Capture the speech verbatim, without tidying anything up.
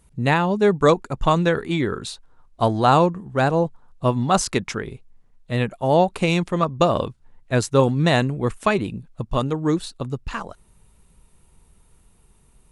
Now there broke upon their ears a loud rattle of musketry, and it all came from above, as though men were fighting upon the roofs of the palace.